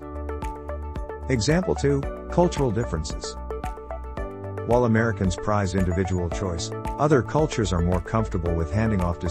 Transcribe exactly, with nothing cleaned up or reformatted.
Example two, cultural differences. While Americans prize individual choice, other cultures are more comfortable with handing off decisions